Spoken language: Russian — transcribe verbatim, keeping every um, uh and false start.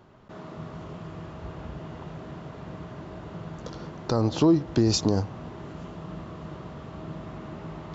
танцуй песня